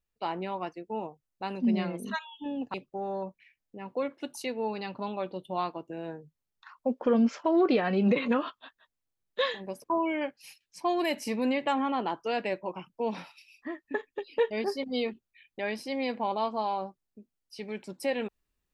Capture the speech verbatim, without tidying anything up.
아니어가지고 나는 그냥 네. 산 가고 그냥 골프 치고 그냥 그런 걸 더 좋아하거든. 어, 그럼 서울이 아닌데요? 그러니까 서울, 서울에 집은 일단 하나 놔둬야 될 것 같고, 열심히, 열심히 벌어서 집을 두 채를